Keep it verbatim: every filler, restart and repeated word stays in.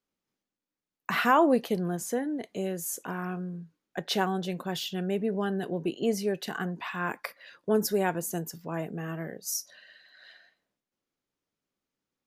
How we can listen is um, a challenging question, and maybe one that will be easier to unpack once we have a sense of why it matters.